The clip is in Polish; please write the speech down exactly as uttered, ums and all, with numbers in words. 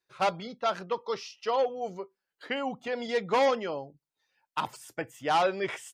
habitach do kościołów chyłkiem je gonią, a w specjalnych